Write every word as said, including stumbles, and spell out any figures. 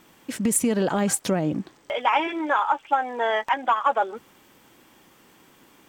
كيف بيصير الايس ترين؟ العين اصلا عندها عضل